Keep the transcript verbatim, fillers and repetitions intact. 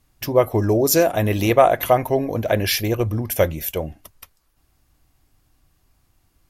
Tuberkulose, eine Lebererkrankung und eine schwere Blutvergiftung.